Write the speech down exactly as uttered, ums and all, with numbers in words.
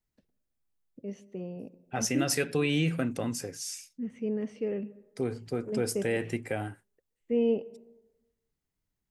Este, Así así, nació tu hijo, entonces, así nació el, tu, tu, la tu estética. estética. Sí,